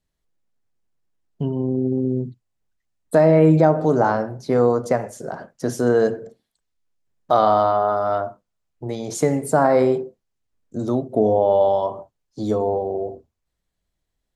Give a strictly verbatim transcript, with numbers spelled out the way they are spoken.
嗯，再要不然就这样子啊，就是呃，你现在如果有